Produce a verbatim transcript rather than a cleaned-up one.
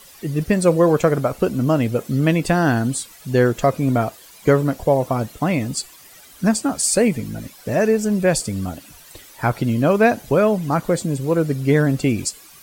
it depends on where we're talking about putting the money, but many times they're talking about government qualified plans, and that's not saving money. That is investing money. How can you know that? Well, my question is, what are the guarantees?